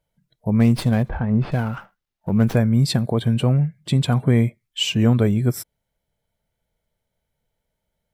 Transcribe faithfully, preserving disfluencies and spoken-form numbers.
我们一起来谈一下我们在冥想过程中经常会使用的一个词。